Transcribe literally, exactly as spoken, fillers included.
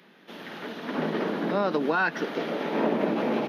Oh, the wax.